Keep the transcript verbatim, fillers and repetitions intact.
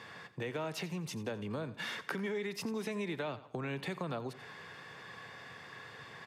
내가 책임진다님은 금요일이 친구 생일이라 오늘 퇴근하고